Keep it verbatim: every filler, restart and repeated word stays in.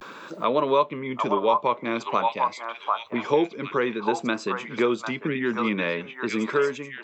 I want to welcome you to the Wapak Naz podcast. We hope and pray that this message goes deep into your D N A, is encouraging,